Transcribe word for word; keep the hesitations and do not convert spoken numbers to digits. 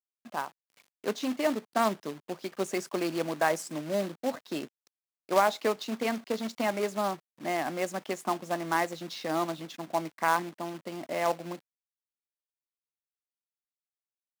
Tá. Eu te entendo tanto, por que que você escolheria mudar isso no mundo, por quê? Eu acho que eu te entendo porque a gente tem a mesma, né, a mesma questão com os animais, a gente ama, a gente não come carne, então tem é algo muito